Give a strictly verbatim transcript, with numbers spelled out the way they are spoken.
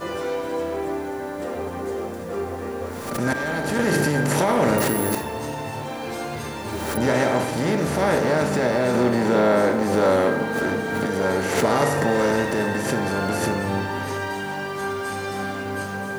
Naja, natürlich die Frau natürlich. Ja, ja, auf jeden Fall. Er ist ja eher so dieser, dieser, dieser Spaßboy, der ein bisschen so ein bisschen